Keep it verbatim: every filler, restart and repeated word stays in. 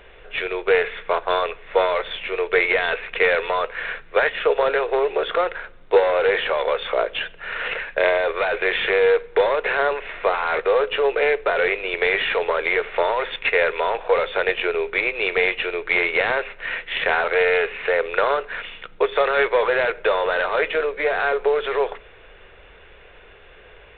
جنوب اصفهان، فارس، جنوب یزد، کرمان و شمال هرمزگان بارش آغاز خواهد شد. وزش باد هم فردا جمعه برای نیمه شمالی فارس، کرمان، خراسان جنوبی، نیمه جنوبی یزد، شرق سمنان، استانهای واقع در دامنه های جنوبی البرز رخ